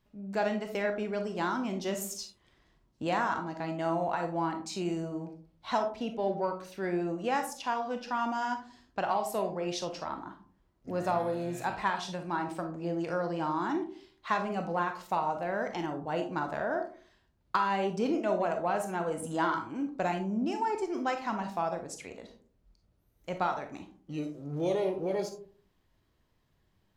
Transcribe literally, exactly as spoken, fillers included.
got into therapy really young and just, yeah, I'm like, I know I want to help people work through, yes, childhood trauma, but also racial trauma was always a passion of mine from really early on. Having a Black father and a white mother, I didn't know what it was when I was young, but I knew I didn't like how my father was treated. It bothered me. You what? Are, what is?